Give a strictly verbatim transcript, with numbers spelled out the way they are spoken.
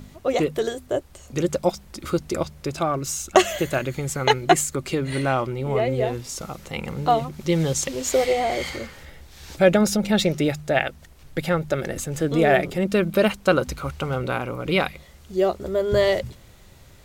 Och jättelitet. Det, det är lite sjuttio-åttio-tals-aktigt där. Det finns en discokula och neonljus och allting. Men det, ja. det är mysigt. Det är så det är. För de som kanske inte är jättebekanta med dig sedan tidigare, mm. kan du inte berätta lite kort om vem det är och vad det är? Ja, men